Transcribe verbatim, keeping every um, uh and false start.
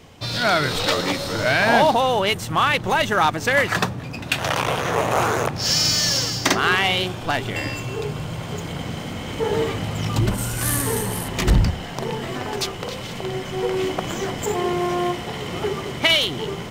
Oh, there's no need for that. Oh, it's my pleasure, officers. My pleasure. Hey!